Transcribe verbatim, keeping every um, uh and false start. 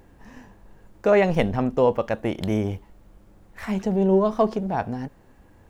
ก็ยังเห็นทำตัวปกติดีใครจะไปรู้ว่าเขาคิดแบบนั้น